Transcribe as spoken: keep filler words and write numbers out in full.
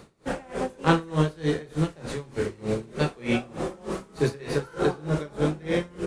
Ah, no, es, es una canción, pero nunca fui. Es, es, es una canción de